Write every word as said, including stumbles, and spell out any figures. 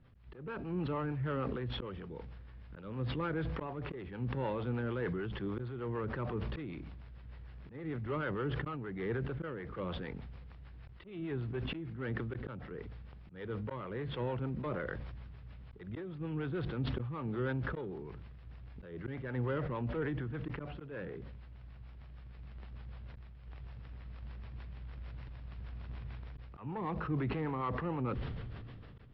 Tibetans are inherently sociable, and on the slightest provocation pause in their labors to visit over a cup of tea. Native drivers congregate at the ferry crossing. Tea is the chief drink of the country, made of barley, salt, and butter. It gives them resistance to hunger and cold. They drink anywhere from thirty to fifty cups a day. A monk who became our permanent